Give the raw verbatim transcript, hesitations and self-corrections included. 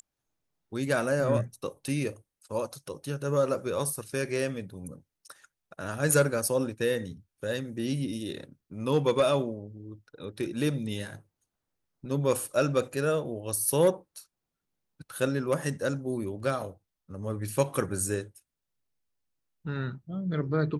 ويجي عليا مم. وقت تقطيع، فوقت التقطيع ده بقى لا بيأثر فيا جامد، وم... انا عايز ارجع اصلي تاني، فاهم؟ بيجي نوبة بقى و... وتقلبني يعني، نوبة في قلبك كده وغصات، بتخلي الواحد قلبه يوجعه لما بيفكر بالذات. مم. يعني ربنا يتوب